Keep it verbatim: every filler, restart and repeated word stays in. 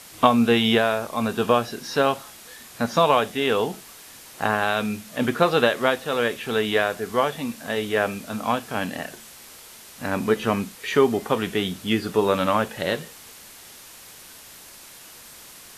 on the uh, on the device itself. Now, it's not ideal, um, and because of that, Rotella actually uh, they're writing a um, an iPhone app, um, which I'm sure will probably be usable on an iPad.